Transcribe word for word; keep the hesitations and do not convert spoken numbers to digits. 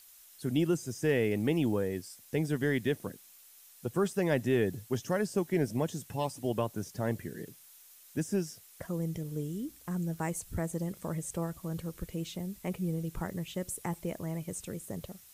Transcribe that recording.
So needless to say, in many ways, things are very different. The first thing I did was try to soak in as much as possible about this time period. This is Kalinda Lee. I'm the Vice President for Historical Interpretation and Community Partnerships at the Atlanta History Center.